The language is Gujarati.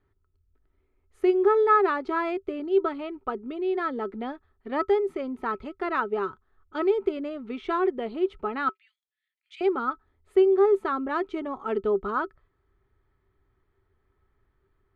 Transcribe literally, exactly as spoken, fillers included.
સિંઘલના રાજાએ તેની બહેન પદ્મિનીના લગ્ન રતન સેન સાથે કરાવ્યા અને તેને વિશાળ દહેજ પણ આપ્યું, જેમાં સિંઘલ સામ્રાજ્યનો અડધો ભાગ